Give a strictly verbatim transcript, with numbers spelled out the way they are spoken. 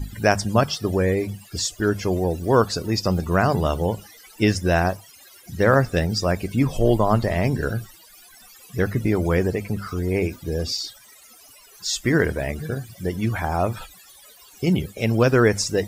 that's much the way the spiritual world works, at least on the ground level, is that there are things like if you hold on to anger, there could be a way that it can create this spirit of anger that you have in you. And whether it's that